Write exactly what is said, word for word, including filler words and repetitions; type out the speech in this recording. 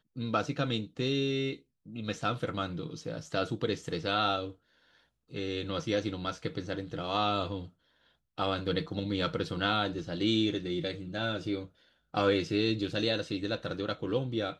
Básicamente me estaba enfermando, o sea, estaba súper estresado, eh, no hacía sino más que pensar en trabajo, abandoné como mi vida personal de salir, de ir al gimnasio. A veces yo salía a las seis de la tarde hora Colombia